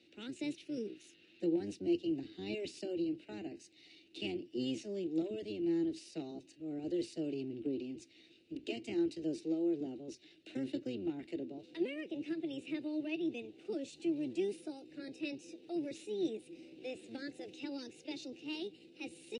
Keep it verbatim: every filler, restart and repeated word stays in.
Processed foods, the ones making the higher sodium products, can easily lower the amount of salt or other sodium ingredients and get down to those lower levels, perfectly marketable. American companies have already been pushed to reduce salt content overseas. This box of Kellogg's Special K has six